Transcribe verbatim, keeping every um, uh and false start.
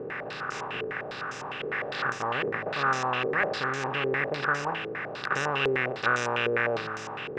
Alright, uh, next I'm going to do Nathan currently. Currently, uh,